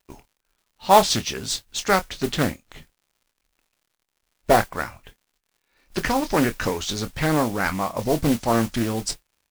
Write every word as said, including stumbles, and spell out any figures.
Hostages strapped to the tank. Background. The California coast is a panorama of open farm fields,